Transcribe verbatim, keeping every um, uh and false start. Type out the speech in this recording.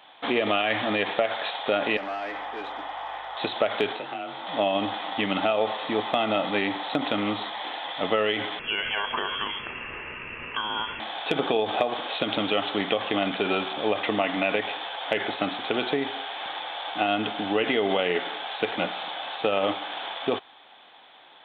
E M I and the effects that E M I is suspected to have on human health, you'll find that the symptoms are very typical health symptoms are actually documented as electromagnetic hypersensitivity and radio wave sickness. So